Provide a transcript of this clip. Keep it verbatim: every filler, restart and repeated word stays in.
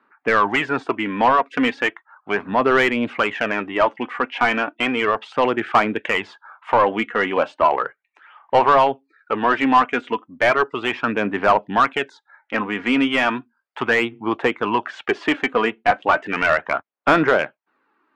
There are reasons to be more optimistic, with moderating inflation and the outlook for China and Europe solidifying the case for a weaker U S dollar. Overall, emerging markets look better positioned than developed markets, and within E M, today we'll take a look specifically at Latin America. Andre.